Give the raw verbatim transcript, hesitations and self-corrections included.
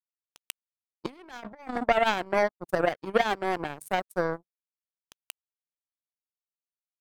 iri na abụọ mụbara anọ pụtara iri anọ na asatọ.